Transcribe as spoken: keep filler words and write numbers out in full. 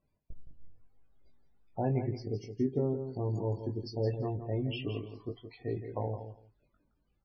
Einige Zeit später kam auch die Bezeichnung "Angel Foot Cake" auf.